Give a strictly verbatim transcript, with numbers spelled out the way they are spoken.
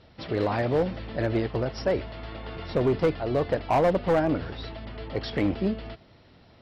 It's reliable and a vehicle that's safe. So we take a look at all of the parameters: extreme heat,